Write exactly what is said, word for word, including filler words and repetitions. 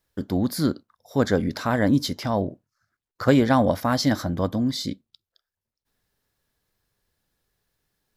独自或者与他人一起跳舞，可以让我发现很多东西。